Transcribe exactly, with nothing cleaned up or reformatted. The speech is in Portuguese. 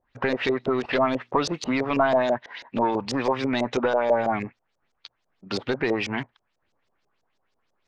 tem um efeito extremamente positivo na, no desenvolvimento da, dos bebês, né?